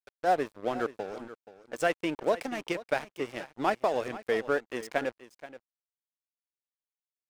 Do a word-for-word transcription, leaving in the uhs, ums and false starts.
That is wonderful. That is wonderful. As I think, what can I give back to him? My follow him favorite is kind of is kind of